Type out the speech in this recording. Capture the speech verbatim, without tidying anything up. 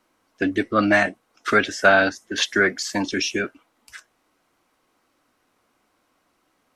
The Diplomat criticized the strict censorship.